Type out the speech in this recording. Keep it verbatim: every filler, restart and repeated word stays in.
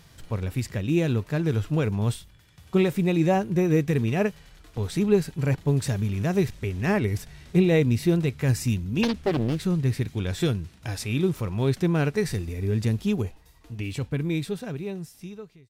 por la Fiscalía Local de Los Muermos con la finalidad de determinar posibles responsabilidades penales en la emisión de casi mil permisos de circulación. Así lo informó este martes el diario El Llanquihue. Dichos permisos habrían sido